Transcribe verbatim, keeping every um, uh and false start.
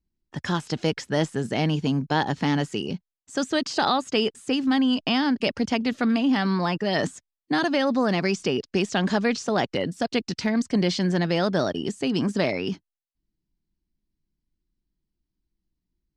The cost to fix this is anything but a fantasy. So switch to Allstate, save money, and get protected from mayhem like this. Not available in every state based on coverage selected, subject to terms, conditions, and availability. Savings vary.